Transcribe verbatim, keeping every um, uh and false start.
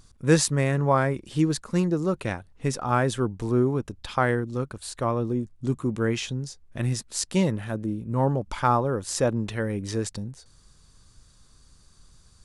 This man, why, he was clean to look at. His eyes were blue with the tired look of scholarly lucubrations, and his skin had the normal pallor of sedentary existence.